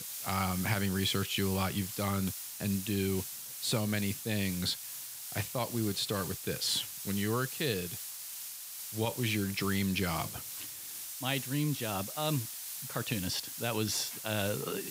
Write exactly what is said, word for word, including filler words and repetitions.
um, having researched you a lot, you've done and do so many things. I thought we would start with this. When you were a kid, what was your dream job? My dream job? Um, cartoonist. That was, uh,